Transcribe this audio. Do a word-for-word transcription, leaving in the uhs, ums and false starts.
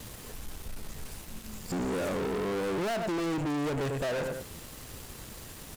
Yeah, that may be a bit better.